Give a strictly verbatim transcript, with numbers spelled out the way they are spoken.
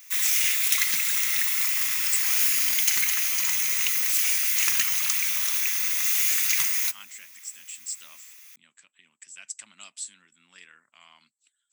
Contract extension stuff, you know, you know, because that's coming up sooner than later. Um,